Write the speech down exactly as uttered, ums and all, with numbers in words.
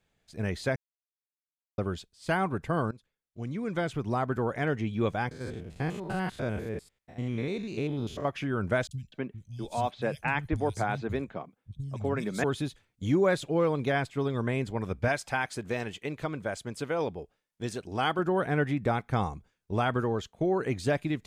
in a second delivers sound returns. When you invest with Labrador Energy, you have access to assets, and you may be able to structure your investment to offset active or passive income. According to sources, U S oil and gas drilling remains one of the best tax-advantage income investments available. Visit Labrador Energy dot com. Labrador's core executive